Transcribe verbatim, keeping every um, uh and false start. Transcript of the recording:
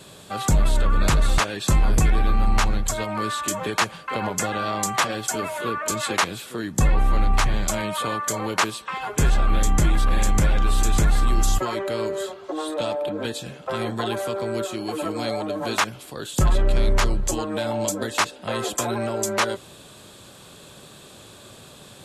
That's why I'm stepping out of sight. I'ma hit it in the morning cause I'm whiskey dipping. Got my brother out in Cashville flipping seconds. Free bro from the can, I ain't talking whippets. Bitch, I make beats and bad decisions. You a swipe ghost, stop the bitchin'. I ain't really fucking with you if you ain't with the vision. First time she came through, pulled down my britches. I ain't spending no breath.